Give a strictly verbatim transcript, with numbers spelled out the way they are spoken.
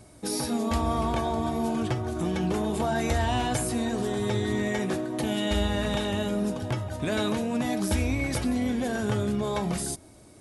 Là où n'existe nullement